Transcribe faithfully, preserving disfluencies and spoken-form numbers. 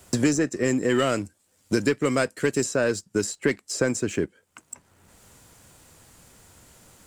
His visit in Iran, the diplomat criticized the strict censorship.